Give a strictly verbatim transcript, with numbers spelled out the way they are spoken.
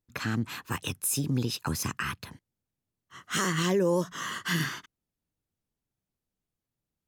kam, war er ziemlich außer Atem. Ha- Hallo?